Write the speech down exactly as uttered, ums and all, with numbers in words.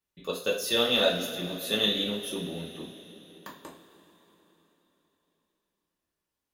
Impostazioni alla distribuzione Linux Ubuntu.